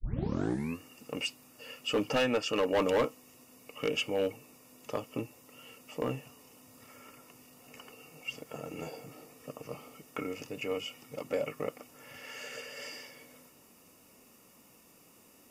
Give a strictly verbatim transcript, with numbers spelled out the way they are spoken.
I'm so I'm tying this on a one aught, quite a small tarpon fly. Just like that in the bit of a groove of the jaws, get a better grip.